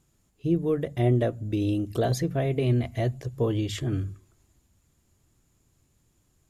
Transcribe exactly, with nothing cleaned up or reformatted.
He would end up being classified in eighth position.